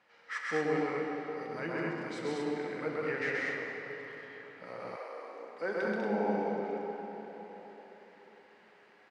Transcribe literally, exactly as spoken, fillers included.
школы, наивных поселке, Надежда. Поэтому